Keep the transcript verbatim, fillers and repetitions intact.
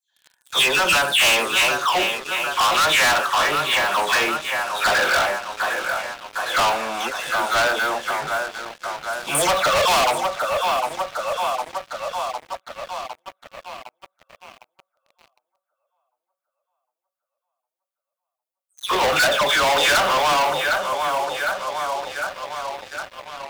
Chuyện rất là hèn hèn khúc, họ nói ra khỏi công ty là được rồi. Còn muốn mất cửa mà không mất cửa mà không mất cửa mà không mất cửa mà không mất cửa mà không mất cửa mà cuối cùng lại không vô chết đúng không? Chết đúng không? Chết đúng không? Chết đúng không? Chết đúng không?